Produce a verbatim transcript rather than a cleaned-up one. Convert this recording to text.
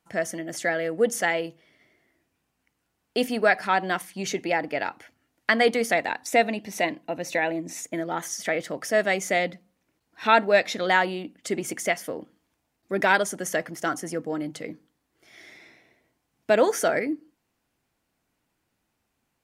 person in Australia would say, if you work hard enough, you should be able to get up. And they do say that. seventy percent of Australians in the last Australia Talk survey said hard work should allow you to be successful, regardless of the circumstances you're born into. But also,